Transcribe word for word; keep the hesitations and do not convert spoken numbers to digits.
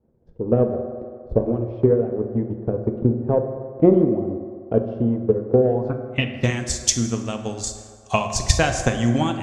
to level. So I want to share that with you because it can help anyone achieve their goals and advance to the levels of success that you want.